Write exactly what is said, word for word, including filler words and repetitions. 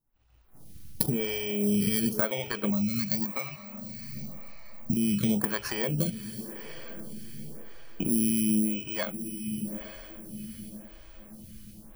que él está como que tomando en la calle todo y como que se accidenta y ya.